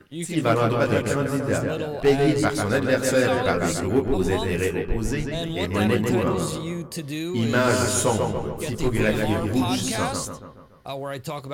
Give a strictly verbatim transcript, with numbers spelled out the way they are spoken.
s'il va combattre un candidat payé par son adversaire et par des groupes aux intérêts opposés et monnaie courante, images sombres, typographie rouge sang.